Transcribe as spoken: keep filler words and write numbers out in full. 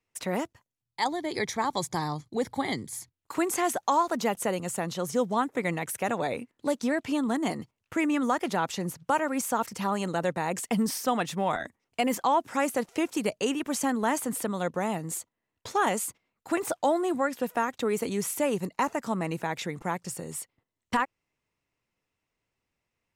Trip? Elevate your travel style with Quince. Quince has all the jet-setting essentials you'll want for your next getaway, like European linen, premium luggage options, buttery soft Italian leather bags, and so much more. And is all priced at fifty to eighty percent less than similar brands. Plus, Quince only works with factories that use safe and ethical manufacturing practices. Pack